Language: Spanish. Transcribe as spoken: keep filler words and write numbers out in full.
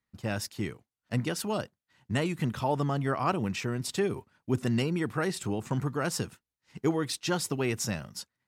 Q. And guess what? Now you can call them on your auto insurance too with the Name Your Price tool from Progressive. It works just the way it sounds.